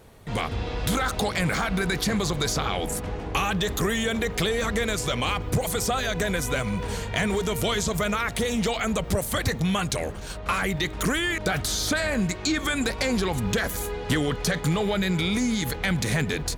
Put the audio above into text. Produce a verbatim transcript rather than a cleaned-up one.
Draco and Hadley, the chambers of the south. I decree and declare against them. I prophesy against them. And with the voice of an archangel and the prophetic mantle, I decree that send even the angel of death. He will take no one and leave empty-handed.